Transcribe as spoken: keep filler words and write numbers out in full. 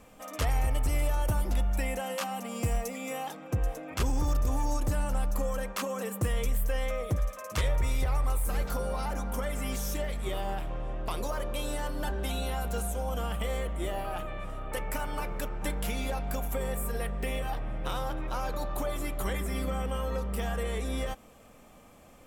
can जिया रंग तेरा यानी है दूर दूर जाना खोले खोले stay stay baby I'm a psycho I do crazy shit yeah पंग वर्गियां नट्टियां just wanna hit yeah देखा नक तिखी अख face lit yeah I go crazy crazy when I look at it yeah